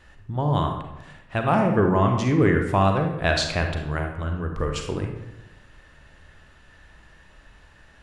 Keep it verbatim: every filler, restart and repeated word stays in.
"Maude, have I ever wronged you or your father?" asked Captain Ratlin reproachfully.